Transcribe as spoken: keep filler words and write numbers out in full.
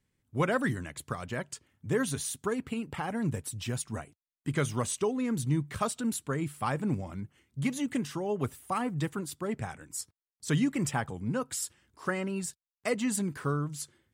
Whatever your next project, there's a spray paint pattern that's just right. Because Rust-Oleum's new Custom Spray five in one gives you control with five different spray patterns. So you can tackle nooks, crannies, edges, and curves